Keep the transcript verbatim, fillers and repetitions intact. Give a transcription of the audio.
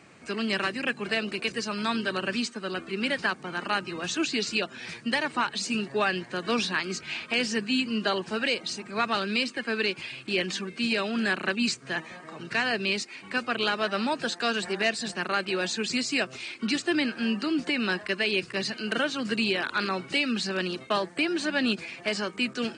Catalunya Ràdio, recordem que aquest és el nom de la revista de la primera etapa de Ràdio Associació d'ara fa cinquanta-dos anys, és a dir, del febrer. S'acabava el mes de febrer i en sortia una revista, com cada mes, que parlava de moltes coses diverses de Ràdio Associació. Justament d'un tema que deia que es resoldria en el temps a venir. Pel temps a venir és el títol